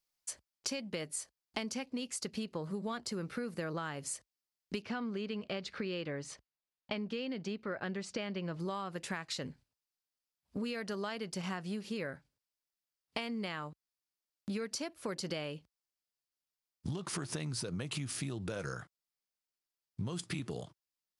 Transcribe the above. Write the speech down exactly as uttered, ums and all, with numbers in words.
tidbits, and techniques to people who want to improve their lives, become leading-edge creators, and gain a deeper understanding of law of attraction. We are delighted to have you here. And now, your tip for today. Look for things that make you feel better. Most people,